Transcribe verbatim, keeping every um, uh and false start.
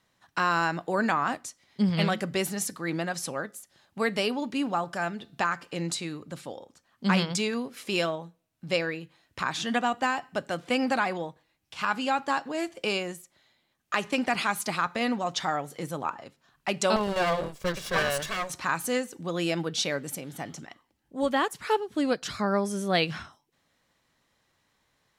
um, or not, mm-hmm. and like a business agreement of sorts, where they will be welcomed back into the fold. Mm-hmm. I do feel very passionate about that. But the thing that I will caveat that with is I think that has to happen while Charles is alive. I don't oh, know for sure. Once Charles passes, William would share the same sentiment. Well, that's probably what Charles is like